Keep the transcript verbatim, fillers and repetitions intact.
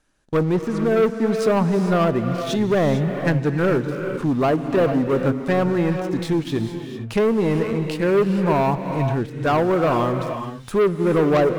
When Missus Merrithew saw him nodding, she rang, and the nurse, who like Debbie was a family institution, came in and carried him off in her stalwart arms to his little white